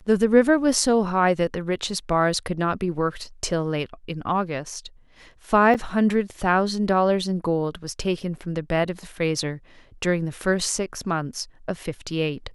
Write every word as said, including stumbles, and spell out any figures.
Though the river was so high that the richest bars could not be worked till late in August, five hundred thousand dollars in gold was taken from the bed of the Fraser during the first six months of fifty-eight.